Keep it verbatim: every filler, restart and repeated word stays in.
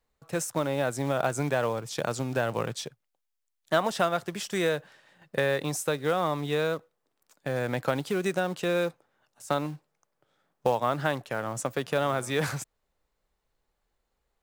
تست کنه از این از این در وارد شه، از اون در وارد شه. اما چند وقت پیش توی اینستاگرام یه مکانیکی رو دیدم که اصلا واقعا هنگ کردم. اصلا فکر کردم از یه